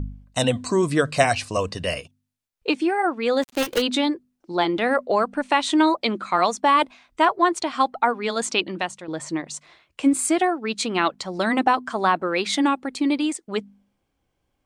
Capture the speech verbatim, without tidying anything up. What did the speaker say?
and improve your cash flow today. If you're a real estate agent, lender, or professional in Carlsbad that wants to help our real estate investor listeners, consider reaching out to learn about collaboration opportunities with